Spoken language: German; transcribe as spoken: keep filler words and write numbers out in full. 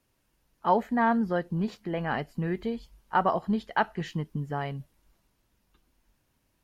Aufnahmen sollten nicht länger als nötig, aber auch nicht abgeschnitten sein.